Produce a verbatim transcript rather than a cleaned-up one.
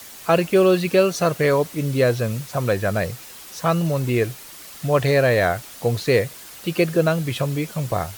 आर्किअलजिकेल survey of इन्डियाजों सामलायजानाय सान मन्दिर, मढेराया गंसे टिकेट गोनां बिसम्बि खाम्फा।